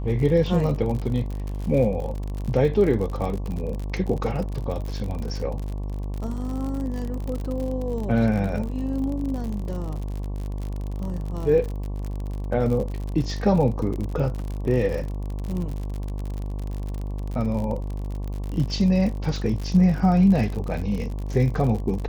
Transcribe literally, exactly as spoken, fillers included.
レギュレーションなんて本当にもう大統領が変わるともう結構ガラッと変わってしまうんですよ。ああ、なるほど。えー、そういうもんなんだ。はいはい。で、あのいち科目受かって、うん、あのいちねん確かいちねんはん以内とかに全科目受